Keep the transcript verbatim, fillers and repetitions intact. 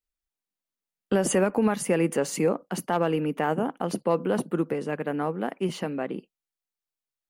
La seva comercialització estava limitada als pobles propers a Grenoble i Chambéry.